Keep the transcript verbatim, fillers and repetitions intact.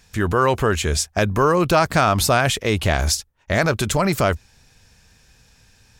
for your Burrow purchase at burrow.com slash ACAST and up to twenty-five